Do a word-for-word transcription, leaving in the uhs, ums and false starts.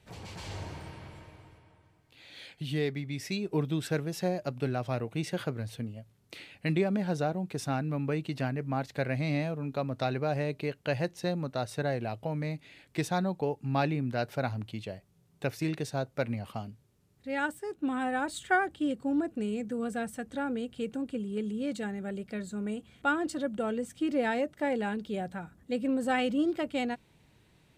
ये BBC Urdu service है। अब्दुल्ला फारूकी से खबरें सुनिए। इंडिया में हज़ारों किसान मुंबई की जानिब मार्च कर रहे हैं और उनका मुतालबा है कि क़हत से मुतासरा इलाकों में किसानों को माली इमदाद फराहम की जाए। तफसील के साथ परनिया खान। रियासत महाराष्ट्र की हुकूमत ने दो हज़ार सत्रह में खेतों के लिए लिए जाने वाले कर्जों में पाँच अरब डॉलर्स की रियायत का ऐलान किया था, लेकिन मुजाहिरीन का कहना